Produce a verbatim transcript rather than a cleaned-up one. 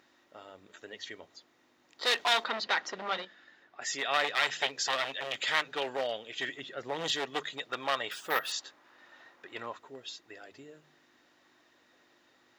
um, for the next few months. So it all comes back to the money. I see. I, I think so, and, and you can't go wrong if you if, as long as you're looking at the money first. But you know, of course, the idea.